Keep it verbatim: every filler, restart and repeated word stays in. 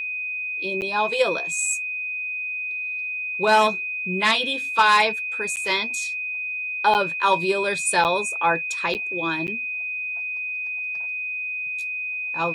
in the alveolus? Well, ninety-five percent of alveolar cells are type one.